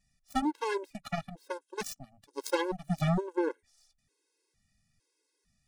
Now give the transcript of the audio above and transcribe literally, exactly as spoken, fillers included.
Sometimes he caught himself listening to the sound of his own voice.